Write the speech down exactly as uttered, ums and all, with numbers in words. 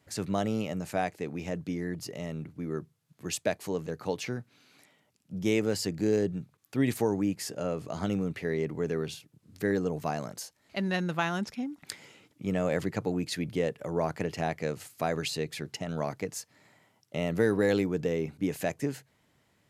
of money and the fact that we had beards and we were respectful of their culture gave us a good three to four weeks of a honeymoon period where there was very little violence. And then the violence came? You know, every couple of weeks we'd get a rocket attack of five or six or ten rockets, and very rarely would they be effective.